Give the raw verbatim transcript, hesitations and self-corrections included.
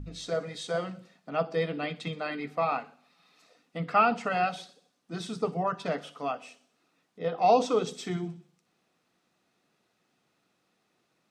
seventy-seven and updated nineteen ninety-five. In contrast, this is the Vortex clutch. It also has two